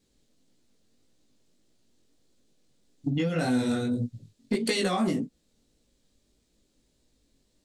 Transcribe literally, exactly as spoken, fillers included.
Như là cái cây đó thì